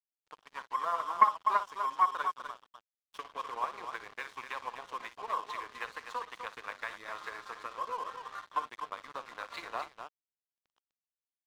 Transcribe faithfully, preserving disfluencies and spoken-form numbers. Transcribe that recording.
La, la más clásica, la más tradicional. Son cuatro años de vender sus ya famosos licuados y bebidas exóticas en la calle Arce de San Salvador, donde con ayuda financiera